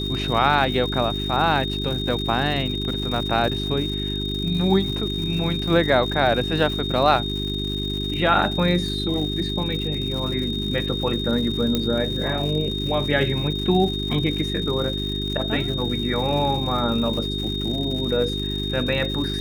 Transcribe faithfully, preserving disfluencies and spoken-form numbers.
Ushuaia, o Calafate, Torres del Paine, Puerto Natales. Foi muito, muito legal, cara. Você já foi pra lá? Já conheço principalmente a região ali metropolitana de Buenos Aires. É um, uma viagem muito enriquecedora. Você aprende um novo idioma, novas culturas. Também é possível